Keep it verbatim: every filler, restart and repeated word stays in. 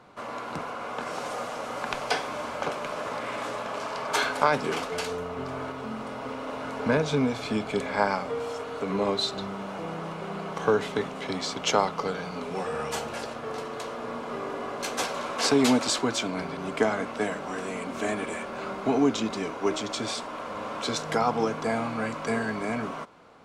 I do. Imagine if you could have the most perfect piece of chocolate in the world. Say you went to Switzerland and you got it there where they invented it. What would you do? Would you just, just gobble it down right there and then? Or